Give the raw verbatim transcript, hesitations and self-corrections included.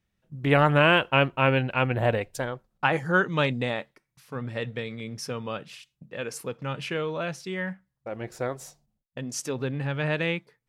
Beyond that, I'm I'm in I'm in headache town. I hurt my neck from headbanging so much at a Slipknot show last year. That makes sense. And still didn't have a headache.